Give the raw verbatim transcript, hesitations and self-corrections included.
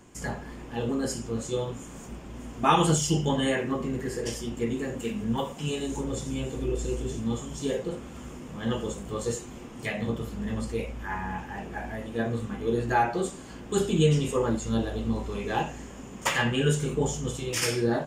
alguna situación, vamos a suponer, no tiene que ser así, que digan que no tienen conocimiento de los hechos y no son ciertos, bueno, pues entonces ya nosotros tendremos que a, a, a llegarnos mayores datos, pues pidiendo un informe adicional a la misma autoridad. También los quejosos nos tienen que ayudar